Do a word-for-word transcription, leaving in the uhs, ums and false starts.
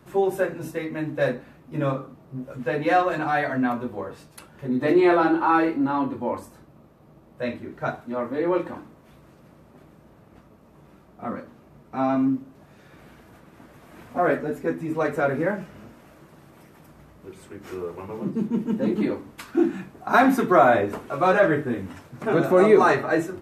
full sentence statement that, you know, Danielle and I are now divorced. Can you Danielle and I now divorced. Thank you. Cut. You are very welcome. All right. Um, all right, let's get these lights out of here. Let's sweep the one by one. Thank you. I'm surprised about everything. Good for you. Life. I